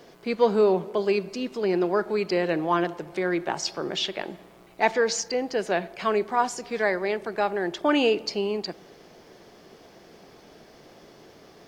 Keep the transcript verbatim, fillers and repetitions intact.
people who believed deeply in the work we did and wanted the very best for Michigan. After a stint as a county prosecutor, I ran for governor in twenty eighteen to